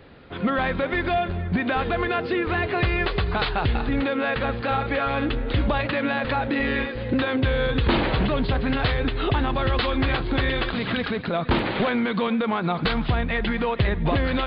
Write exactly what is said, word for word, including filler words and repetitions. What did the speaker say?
Me rise every gun, the dog them in a cheese like leaves. Sting them like a scorpion, bite them like a beast. Them dead, gunshot in the head, and a barrel gun me a squeeze. Click, click, click, clack. When me gun them a knock, them find head without head back.